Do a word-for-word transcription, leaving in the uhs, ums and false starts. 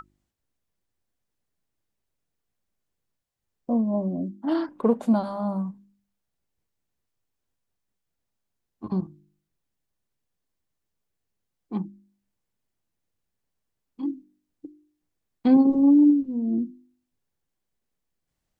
어, 헉, 그렇구나. 응, 응, 응. 음,